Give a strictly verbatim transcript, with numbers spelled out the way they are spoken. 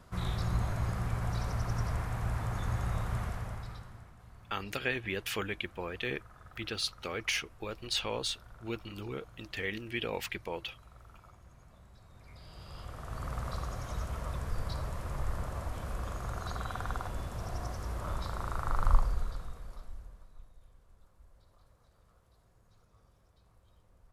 Andere wertvolle Gebäude wie das Deutschordenshaus wurden nur in Teilen wieder aufgebaut.